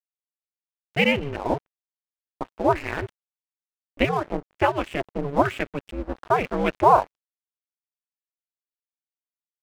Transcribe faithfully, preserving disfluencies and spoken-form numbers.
They didn't know beforehand. They were in fellowship and worship with Jesus Christ, or with God.